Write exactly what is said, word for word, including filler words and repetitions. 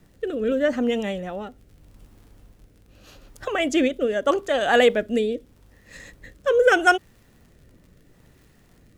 หนูไม่รู้จะทำยังไงแล้วอะทำไมชีวิตหนูจะต้องเจออะไรแบบนี้ซ้ำๆ